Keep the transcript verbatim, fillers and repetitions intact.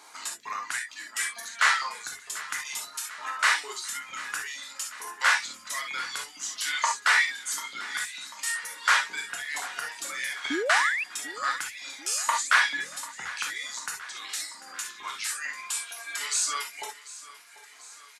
What's up,